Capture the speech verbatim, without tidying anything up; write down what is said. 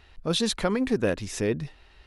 "I was just coming to that," he said.